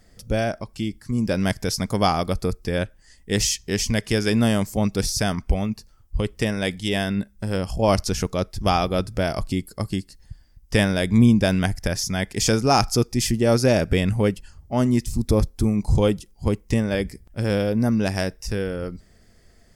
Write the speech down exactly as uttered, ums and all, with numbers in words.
be, akik mindent megtesznek a válogatottért, és, és neki ez egy nagyon fontos szempont, hogy tényleg ilyen uh, harcosokat válogat be, akik, akik tényleg mindent megtesznek, és ez látszott is ugye az é bén, hogy annyit futottunk, hogy, hogy tényleg uh, nem lehet uh,